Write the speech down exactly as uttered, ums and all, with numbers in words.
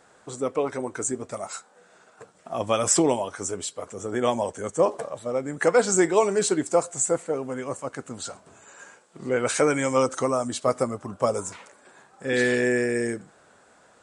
שזה הפרק המרכזי בתנ"ך. אבל אסור לומר כזה משפט, אז אני לא אמרתי אותו, אבל אני מקווה שזה יגרום למישהו לפתוח את הספר ולראות מה כתוב שם. ולכן אני אומר את כל המשפט המפולפל הזה.